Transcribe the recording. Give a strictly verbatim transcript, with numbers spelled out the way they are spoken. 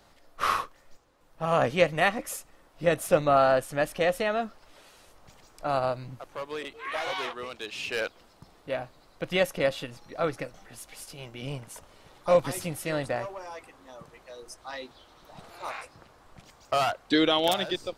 Uh, he had an axe. He had some uh, some S K S ammo. Um, I probably probably ruined his shit. Yeah, but the S K S shit is. Oh, he's got pristine beans. Oh, I, pristine I, ceiling bag. There's no way I can know because I. Alright. Dude, I want to get the